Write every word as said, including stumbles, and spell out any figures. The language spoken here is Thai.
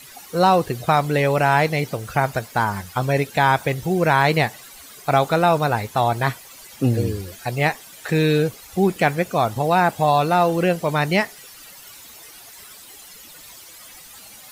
เล่าถึงความเลวร้ายในสงครามต่างๆอเมริกาเป็นผู้ร้ายเนี่ยเราก็เล่ามาหลายตอนนะเอออันเนี้ยคือพูดกันไว้ก่อนเพราะว่าพอเล่าเรื่องประมาณเนี้ย